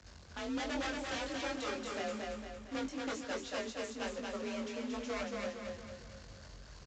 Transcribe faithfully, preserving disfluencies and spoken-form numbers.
I never once sat down doing so. Monte Cristo chose this moment for re-entering the drawing room.